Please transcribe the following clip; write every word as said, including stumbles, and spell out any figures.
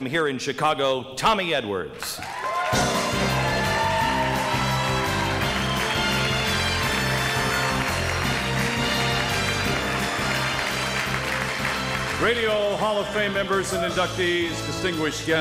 Here in Chicago, Tommy Edwards. Radio Hall of Fame members and inductees, distinguished guests.